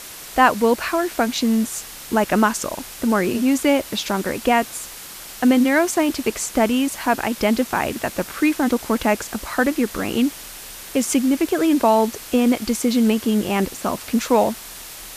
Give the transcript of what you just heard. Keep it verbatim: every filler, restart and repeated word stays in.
that willpower functions like a muscle. The more you use it, the stronger it gets. Um, and neuroscientific studies have identified that the prefrontal cortex, a part of your brain, is significantly involved in decision-making and self-control.